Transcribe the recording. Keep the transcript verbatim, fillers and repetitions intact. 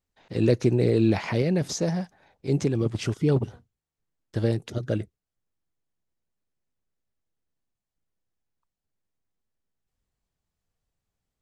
لكن الحياة نفسها انت لما بتشوفيها وب- تمام، اتفضلي.